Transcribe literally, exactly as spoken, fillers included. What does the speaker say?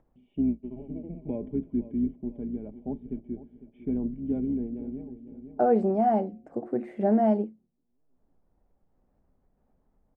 Sinon, bah, après tous les pays frontaliers à la France, quelques... je suis allé en Bulgarie l'année dernière aussi. Oh, génial, trop cool, je suis jamais allée.